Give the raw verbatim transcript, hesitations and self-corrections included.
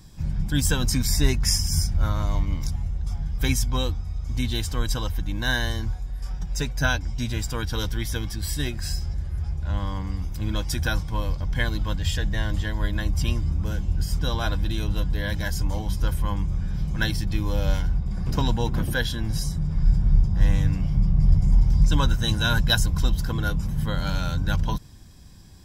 three seven two six, um, Facebook, D J Storyteller fifty-nine, TikTok, D J Storyteller three seven two six. Um, even though TikTok's apparently about to shut down January nineteenth, but there's still a lot of videos up there. I got some old stuff from when I used to do uh, Toilet Bowl Confessions and some other things. I got some clips coming up for uh, that I post.